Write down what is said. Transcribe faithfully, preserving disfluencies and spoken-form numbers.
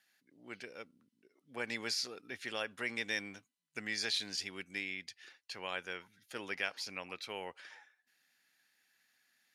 would uh, when he was, if you like, bringing in the musicians he would need to either fill the gaps in on the tour.